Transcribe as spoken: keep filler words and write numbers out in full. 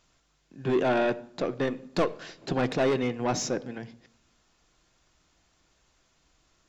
do uh, talk them talk to my client in WhatsApp, you know.